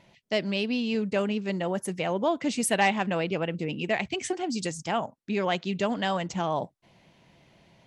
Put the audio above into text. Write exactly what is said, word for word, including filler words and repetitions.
that maybe you don't even know what's available. Cause she said, I have no idea what I'm doing either. I think sometimes you just don't, you're like, you don't know until